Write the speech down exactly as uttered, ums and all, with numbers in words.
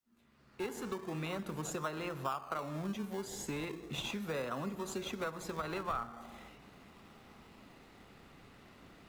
Esse documento você vai levar para onde você estiver. Onde você estiver, você vai levar.